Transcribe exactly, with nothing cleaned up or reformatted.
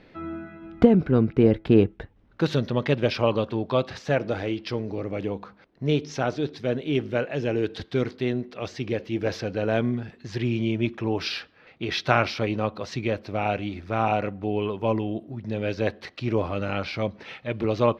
Templomtérkép. Köszöntöm a kedves hallgatókat, Szerdahelyi Csongor vagyok. négyszázötven évvel ezelőtt történt a szigeti veszedelem, Zrínyi Miklós és társainak a szigetvári várból való úgynevezett kirohanása. Ebből az